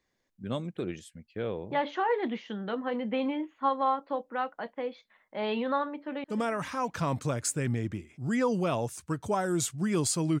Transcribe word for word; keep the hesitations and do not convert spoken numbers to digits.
Yunan mitolojisi mi ki ya o? Ya şöyle düşündüm. Hani deniz, hava, toprak, ateş, e, Yunan mitolojisi. No matter how complex they may be, real wealth requires real solutions.